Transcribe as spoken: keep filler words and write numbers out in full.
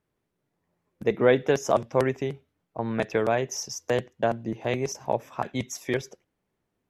The greatest authority on meteorites states that the highest of its first